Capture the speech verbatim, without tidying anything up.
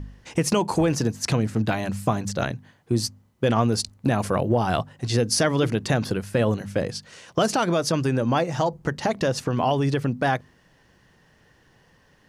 It's no coincidence it's coming from Dianne Feinstein, who's been on this now for a while, and she's had several different attempts that have failed in her face. Let's talk about something that might help protect us from all these different back